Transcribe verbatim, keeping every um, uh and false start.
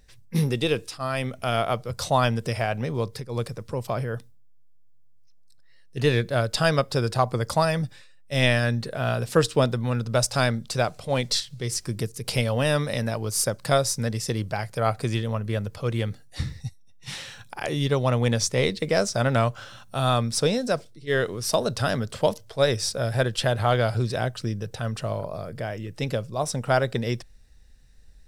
they did a time, uh, a climb that they had. Maybe we'll take a look at the profile here. They did a uh, time up to the top of the climb. And uh, the first one, the one of the best time to that point, basically gets the K O M, and that was Sepp Kuss. And then he said he backed it off because he didn't want to be on the podium. You don't want to win a stage, I guess. I don't know. Um, so he ends up here with solid time, a twelfth place, uh, ahead of Chad Haga, who's actually the time trial uh, guy you'd think of. Lawson Craddock in eighth.